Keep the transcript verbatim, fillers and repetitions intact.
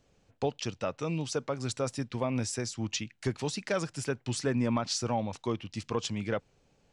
под чертата, но все пак за щастие това не се случи. Какво си казахте след последния матч с Рома, в който ти впрочем игра